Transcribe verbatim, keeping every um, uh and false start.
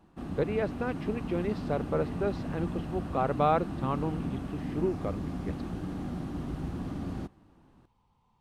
ریاستھا چھُنہٕ چٲنِس سرپرستس امہِ قٕسمُک کارٕبار ژھانٛڈُن یُس ژٕ شروٗع کرُن چھُکھ یژھان۔